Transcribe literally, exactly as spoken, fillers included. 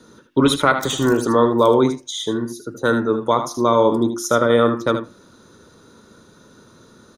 Buddhist practitioners among Laotians attend the Wat Lao Miksarayan temple.